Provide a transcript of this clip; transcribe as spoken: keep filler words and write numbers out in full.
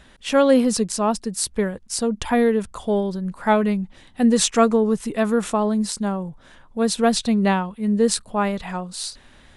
Surely his exhausted spirit, so tired of cold and crowding and the struggle with the ever-falling snow, was resting now in this quiet house.